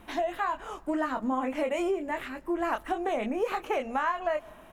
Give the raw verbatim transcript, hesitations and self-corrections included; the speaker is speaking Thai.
ใช่ค่ะกุหลาบมอญเคยได้ยินนะคะกุหลาบเขมรนี่อยากเห็นมากเลย